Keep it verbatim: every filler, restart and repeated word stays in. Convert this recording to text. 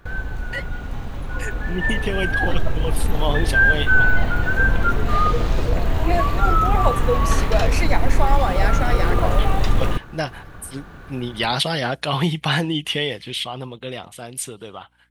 你一天会脱很多次吗？我很想问一下。用用多少次都不习惯，是牙刷吗？牙刷、牙膏。那你牙刷、牙膏一般一天也就刷那么个两三次，对吧？